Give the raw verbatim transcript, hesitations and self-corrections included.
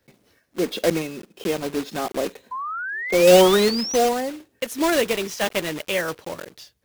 which, I mean, Canada's not, like, foreign, foreign. It's more like getting stuck in an airport.